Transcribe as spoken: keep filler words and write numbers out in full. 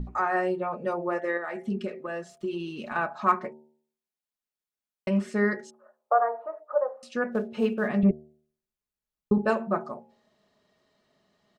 I don't know whether, I think it was the uh, pocket inserts, but I just put a strip of paper under the belt buckle.